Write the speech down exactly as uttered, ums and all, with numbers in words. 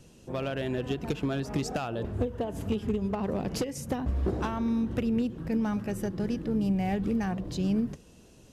Valoarea energetică și mai ales cristale. Uitați chihlimbarul acesta. Am primit când m-am căsătorit un inel din argint.